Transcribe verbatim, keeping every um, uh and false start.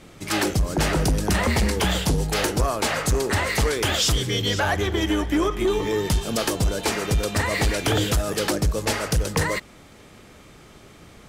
She be the body be do pew pew. I'm a couple of